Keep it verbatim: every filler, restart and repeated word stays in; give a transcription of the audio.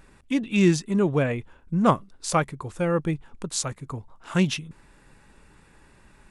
It is, in a way, not psychical therapy, but psychical hygiene.